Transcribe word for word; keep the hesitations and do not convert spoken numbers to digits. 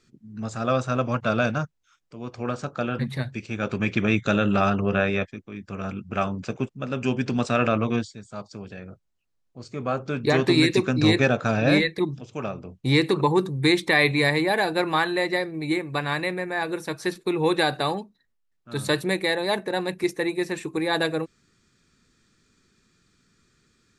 मसाला वसाला बहुत डाला है ना, तो वो थोड़ा सा कलर अच्छा। दिखेगा तुम्हें कि भाई कलर लाल हो रहा है या फिर कोई थोड़ा ब्राउन सा कुछ, मतलब जो भी तुम मसाला डालोगे उस हिसाब से हो जाएगा। उसके बाद तो यार जो तो तुमने ये तो चिकन धो ये के रखा है ये तो उसको डाल दो। ये तो बहुत बेस्ट आइडिया है यार। अगर मान लिया जाए ये बनाने में मैं अगर सक्सेसफुल हो जाता हूँ, तो हाँ। सच में कह रहा हूँ यार, तेरा मैं किस तरीके से शुक्रिया अदा करूँ।